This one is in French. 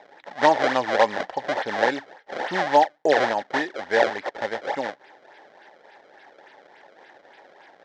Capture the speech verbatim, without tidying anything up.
dans un environnement professionnel souvent orienté vers l'extraversion.